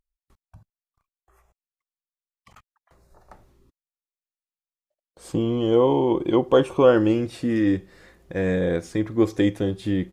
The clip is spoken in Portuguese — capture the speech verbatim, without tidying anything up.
Sim, eu, eu particularmente é, sempre gostei tanto de